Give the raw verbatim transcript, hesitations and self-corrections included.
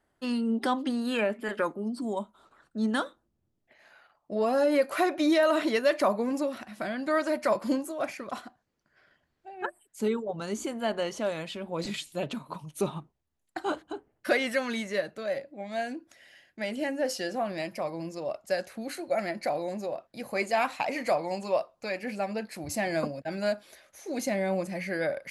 嗯，刚毕业，在找工作。你呢？我也快毕业了，也在找工作，哎反正都是在找工作，是吧？所以我们现在的校园生活就是在找工作。可以这么理解。对，我们每天在学校里面找工作，在图书馆里面找工作，一回家还是找工作。对，这是咱们的主线任务，咱们的副线任务才是